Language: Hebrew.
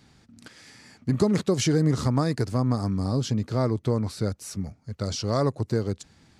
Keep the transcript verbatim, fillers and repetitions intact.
במקום לכתוב שירי מלחמה, היא כתבה מאמר שנקרא על אותו הנושא עצמו. את ההשראה לכותרת